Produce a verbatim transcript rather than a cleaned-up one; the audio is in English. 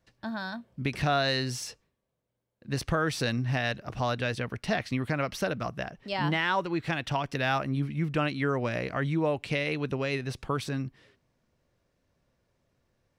Uh-huh. Because this person had apologized over text, and you were kind of upset about that. Yeah. Now that we've kind of talked it out and you've, you've done it your way, are you okay with the way that this person